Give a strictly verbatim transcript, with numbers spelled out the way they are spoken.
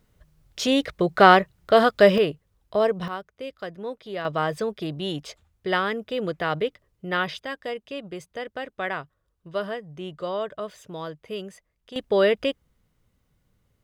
चीख पुकार क़हक़हे, और भागते कदमों की आवाज़ों के बीच, प्लान के मुताबिक, नाश्ता करके बिस्तर पर पड़ा, वह 'the God of small things' की पोयटिक